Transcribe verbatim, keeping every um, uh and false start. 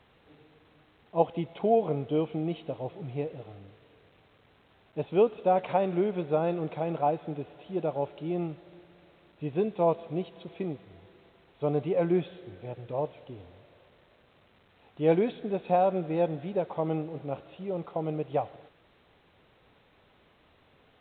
Auch die Toren dürfen nicht darauf umherirren. Es wird da kein Löwe sein und kein reißendes Tier darauf gehen. Sie sind dort nicht zu finden, sondern die Erlösten werden dort gehen. Die Erlösten des Herrn werden wiederkommen und nach Zion kommen mit Jauchzen.